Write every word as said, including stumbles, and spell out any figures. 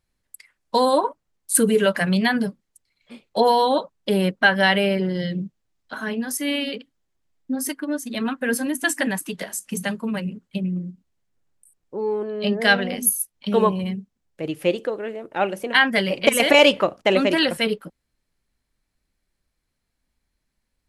o subirlo caminando, o eh, pagar el, ay, no sé, no sé cómo se llaman, pero son estas canastitas que están como en, en, en Un cables. como Eh, periférico, creo que se llama, algo así, ¿no? ándale, Te- ese, Teleférico, un teleférico. teleférico.